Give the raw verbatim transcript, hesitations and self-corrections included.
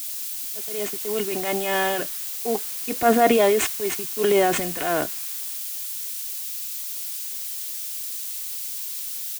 ¿Qué pasaría si te vuelve a engañar? ¿O qué pasaría después si tú le das entrada?